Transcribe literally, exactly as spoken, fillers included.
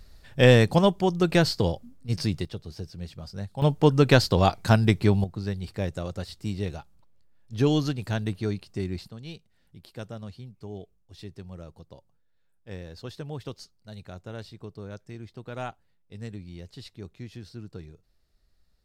えー、このポッドキャストについてちょっと説明しますね。このポッドキャストは還暦を目前に控えた私 ティージェー が上手に還暦を生きている人に生き方のヒントを教えてもらうこと、えー、そしてもう一つ、何か新しいことをやっている人からエネルギーや知識を吸収するという